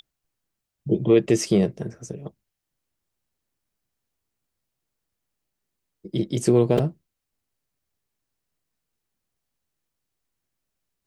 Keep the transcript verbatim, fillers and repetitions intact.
どどうやって好きになったんですか、それは。い、いつ頃から？